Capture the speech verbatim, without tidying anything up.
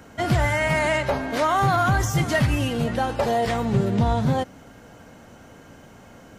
है वास जगी दा करम माह